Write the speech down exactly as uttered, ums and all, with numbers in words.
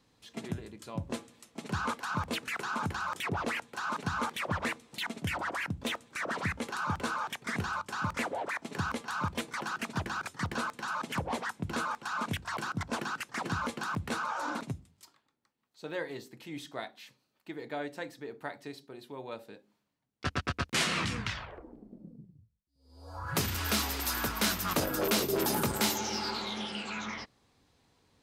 Just give you a little example. So there it is, the Q scratch. Give it a go, it takes a bit of practice, but it's well worth it.